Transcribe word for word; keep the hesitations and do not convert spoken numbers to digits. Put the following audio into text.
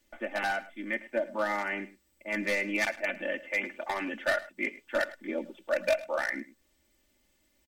to have to mix that brine, and then you have to have the tanks on the truck to be truck to be able to spread that brine.